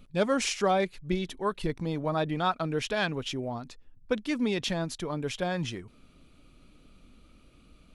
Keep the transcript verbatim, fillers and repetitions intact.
Never strike, beat, or kick me when I do not understand what you want, but give me a chance to understand you.